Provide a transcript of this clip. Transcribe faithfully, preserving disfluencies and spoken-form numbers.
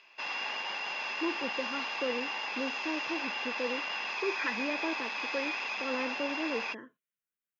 মোক উপহাস কৰি, নিস্বাৰ্থ ভিক্ষু কৰি, মোক হাঁহিয়াতৰ পাত্ৰ কৰি পলায়ন কৰিব লৈছা।